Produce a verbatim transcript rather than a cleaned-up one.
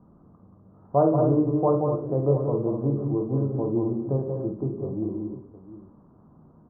Five green point segments of the bridge were built for visitors to take a view.